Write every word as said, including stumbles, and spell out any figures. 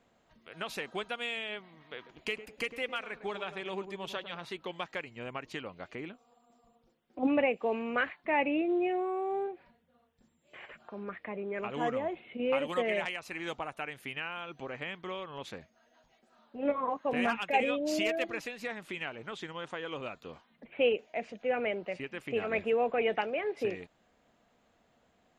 no sé, cuéntame, ¿qué, qué temas recuerdas de los últimos años así con más cariño de Marchilongas, Keila? Hombre, con más cariño... Con más cariño no sabría decirte. ¿Alguno que les haya servido para estar en final, por ejemplo? No lo sé. No, con Ustedes más han tenido cariño... siete presencias en finales, ¿no? Si no me fallan los datos. Sí, efectivamente. Siete finales. Si no me equivoco yo también, sí. sí.